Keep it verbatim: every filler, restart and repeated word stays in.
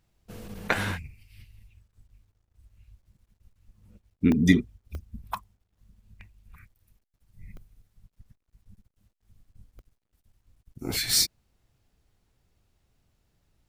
Di- sì, sì.